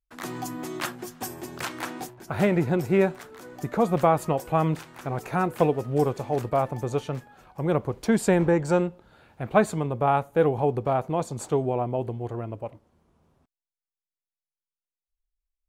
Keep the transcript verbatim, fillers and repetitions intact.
A handy hint here, because the bath's not plumbed and I can't fill it with water to hold the bath in position, I'm going to put two sandbags in and place them in the bath. That'll hold the bath nice and still while I mould the mortar around the bottom.